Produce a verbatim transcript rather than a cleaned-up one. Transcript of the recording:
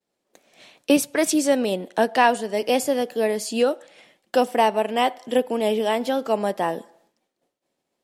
És precisament a causa d'aquesta declaració que fra Bernat reconeix l'àngel com a tal.